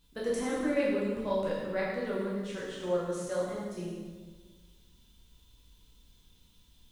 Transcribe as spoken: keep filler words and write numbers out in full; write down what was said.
but the temporary wooden pulpit erected over the church door was still empty.